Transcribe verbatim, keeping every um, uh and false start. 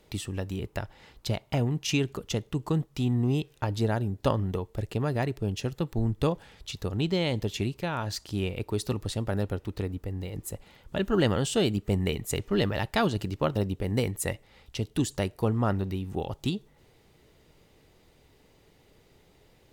sulla dieta, cioè è un circo, cioè tu continui a girare in tondo, perché magari poi a un certo punto ci torni dentro, ci ricaschi, e, e questo lo possiamo prendere per tutte le dipendenze. Ma il problema non sono le dipendenze, il problema è la causa che ti porta alle dipendenze, cioè tu stai colmando dei vuoti